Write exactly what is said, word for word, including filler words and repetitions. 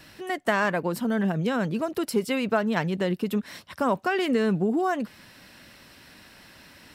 끝냈다라고 선언을 하면 이건 또 제재 위반이 아니다 이렇게 좀 약간 엇갈리는 모호한